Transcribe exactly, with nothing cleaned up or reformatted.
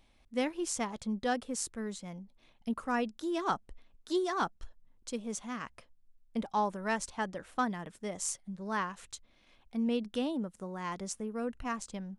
There he sat and dug his spurs in, and cried, "Gee up! Gee up!" to his hack. And all the rest had their fun out of this, and laughed, and made game of the lad as they rode past him.